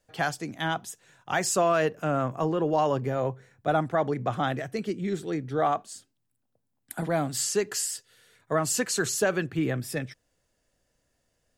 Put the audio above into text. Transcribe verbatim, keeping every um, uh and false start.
casting apps. I saw it uh, a little while ago, but I'm probably behind. I think it usually drops around six, around six or seven p.m. Central.